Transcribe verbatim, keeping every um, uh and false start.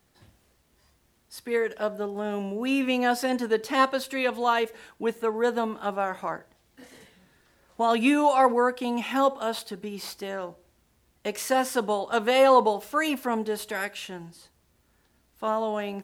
Spirit of the loom, weaving us into the tapestry of life with the rhythm of our heart. While you are working, help us to be still, accessible, available, free from distractions, following